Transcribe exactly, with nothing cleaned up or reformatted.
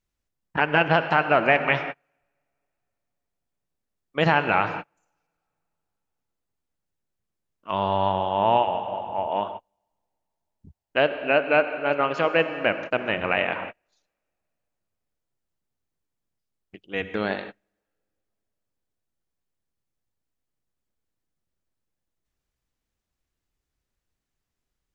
ทันทันทันทันดอทแรกไหมไม่ทันเหรออ๋ออ๋อแล้วแล้วแล้วแล้วน้องชอบเล่นแบบตำแหน่งอะไรอ่ะครับมิดเลนด้วย